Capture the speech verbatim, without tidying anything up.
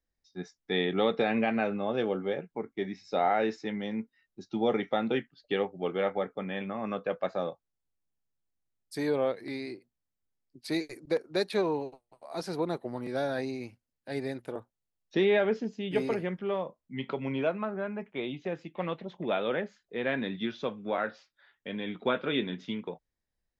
este, luego te dan ganas, ¿no? De volver porque dices, ah, ese men estuvo rifando y pues quiero volver a jugar con él, ¿no? ¿O no te ha pasado? Sí, bro, y sí, de, de hecho, haces buena comunidad ahí, ahí dentro. Sí, a veces sí. Yo, por Y ejemplo, mi comunidad más grande que hice así con otros jugadores era en el Gears of Wars, en el cuatro y en el cinco.